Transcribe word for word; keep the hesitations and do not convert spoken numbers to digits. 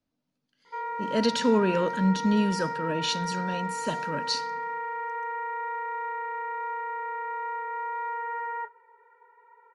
The editorial and news operations remained separate.